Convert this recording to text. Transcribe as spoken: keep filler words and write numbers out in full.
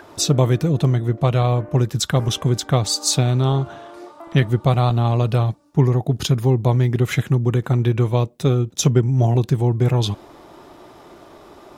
se bavíte o tom, jak vypadá politická boskovická scéna, jak vypadá nálada půl roku před volbami, kdo všechno bude kandidovat, co by mohlo ty volby rozhodnout?